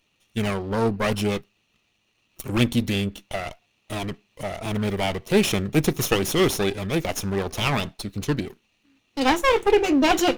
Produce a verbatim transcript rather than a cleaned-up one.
you know, low budget, rinky-dink uh, anim- uh, animated adaptation, they took this very seriously, and they got some real talent to contribute. It also had a pretty big budget